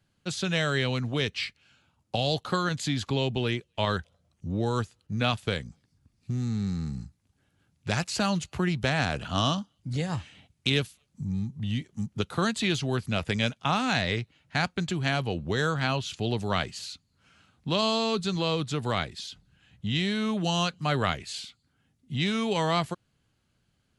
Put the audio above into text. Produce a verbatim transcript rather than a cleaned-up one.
a scenario in which all currencies globally are worth nothing. Hmm. That sounds pretty bad, huh? Yeah. If you, the currency is worth nothing, and I happen to have a warehouse full of rice, loads and loads of rice. You want my rice. You are offering